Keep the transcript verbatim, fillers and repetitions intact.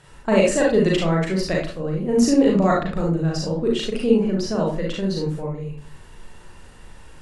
I accepted the charge respectfully, and soon embarked upon the vessel which the king himself had chosen for me.